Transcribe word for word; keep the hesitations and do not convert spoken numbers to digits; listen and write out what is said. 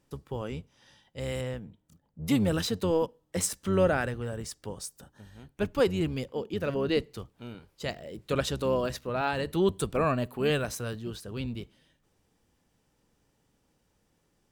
poi eh, Dio mi ha lasciato esplorare quella risposta, uh-huh. per poi dirmi, oh, io te l'avevo detto, mm. cioè ti ho lasciato esplorare tutto, però non è quella la strada giusta, quindi